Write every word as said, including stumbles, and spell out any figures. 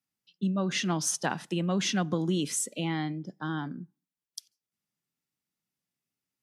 emotional stuff, the emotional beliefs and um,